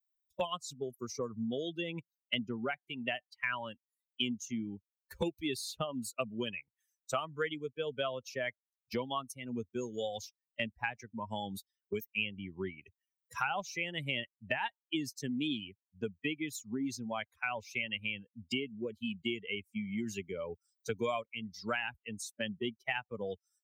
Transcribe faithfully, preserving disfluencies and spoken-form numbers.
responsible for sort of molding and directing that talent into copious sums of winning. Tom Brady with Bill Belichick, Joe Montana with Bill Walsh, and Patrick Mahomes with Andy Reid. Kyle Shanahan, that is to me the biggest reason why Kyle Shanahan did what he did a few years ago, to go out and draft and spend big capital